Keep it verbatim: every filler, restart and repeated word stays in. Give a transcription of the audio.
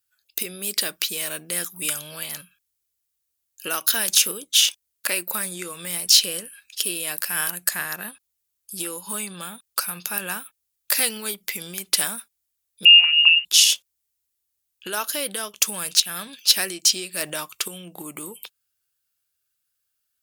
pi mita pyeradek wi angwen. Loka acuc ka ikwany yo me acel ki i Akarakara, yo Hoima, Kampala ka ing'wec pi mita mia abich. Loka idok tung acam cal itye ka dok tung gudu.